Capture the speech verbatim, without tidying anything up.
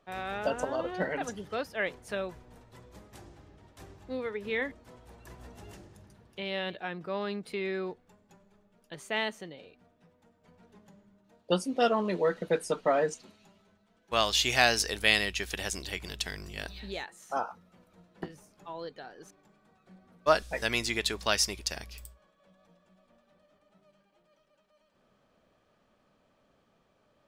Uh, That's a lot of turns. That wasn't close. All right, so move over here, and I'm going to assassinate. Doesn't that only work if it's surprised? Well, she has advantage if it hasn't taken a turn yet. Yes. Ah. Is all it does. But that means you get to apply sneak attack.